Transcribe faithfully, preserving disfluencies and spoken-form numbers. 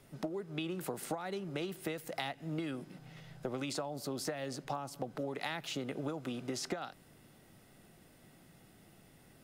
Board meeting for Friday, May fifth at noon. The release also says possible board action will be discussed.